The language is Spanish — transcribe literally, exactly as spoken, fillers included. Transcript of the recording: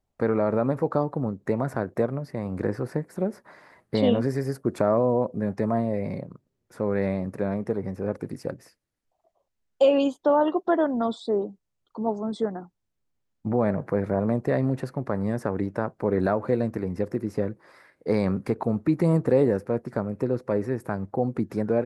pero la verdad me he enfocado como en temas alternos y en ingresos extras. Eh, no Sí. sé si has escuchado de un tema de- sobre entrenar inteligencias artificiales. He visto algo, pero no sé cómo funciona. Bueno, pues realmente hay muchas compañías ahorita por el auge de la inteligencia artificial em, que compiten entre ellas. Prácticamente los países están compitiendo